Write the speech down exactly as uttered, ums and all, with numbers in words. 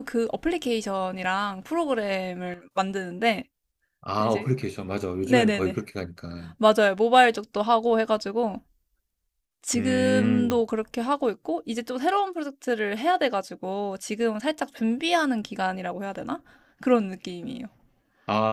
그 어플리케이션이랑 프로그램을 만드는데 아, 이제 어플리케이션. 맞아. 요즘에는 거의 네네네. 그렇게 가니까. 맞아요. 모바일 쪽도 하고 해가지고 음, 지금도 그렇게 하고 있고 이제 또 새로운 프로젝트를 해야 돼가지고 지금은 살짝 준비하는 기간이라고 해야 되나? 그런 느낌이에요. 아,